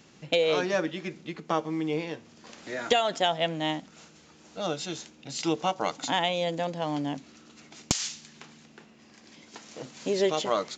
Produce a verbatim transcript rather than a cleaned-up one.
Hey. Oh yeah, but you could you could pop them in your hand. Yeah. Don't tell him that. No, it's just it's little pop rocks. I uh, don't tell him that. These are pop rocks.